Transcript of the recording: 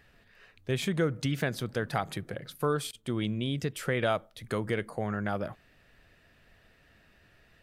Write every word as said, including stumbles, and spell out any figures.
They should go defense with their top two picks. First, do we need to trade up to go get a corner now that